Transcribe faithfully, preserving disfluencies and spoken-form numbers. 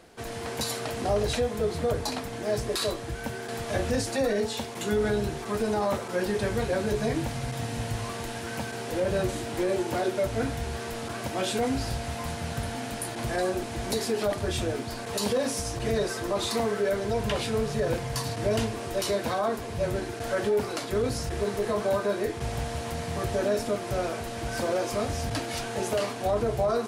Now the shape looks good. Nicely cooked. At this stage, we will put in our vegetable, everything. Red and green bell pepper, mushrooms, and mix it up with shrimps. In this case, mushroom, we have enough mushrooms here. When they get hard, they will produce the juice. It will become watery. Put the rest of the soya sauce. As the water boils,